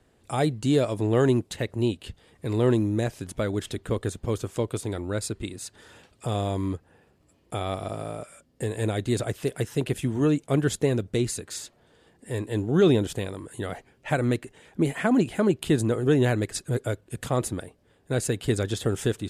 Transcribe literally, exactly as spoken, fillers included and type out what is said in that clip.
idea of learning technique and learning methods by which to cook as opposed to focusing on recipes um, uh, and, and ideas. I think I think if you really understand the basics and, and really understand them, you know, how to make. I mean, how many how many kids know really know how to make a, a, a consommé? And I say kids, I just turned fifty,